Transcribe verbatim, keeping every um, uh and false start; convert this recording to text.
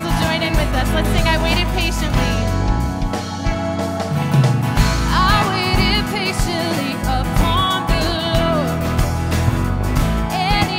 Join in with us. Let's sing I Waited Patiently. I waited patiently upon the Lord, and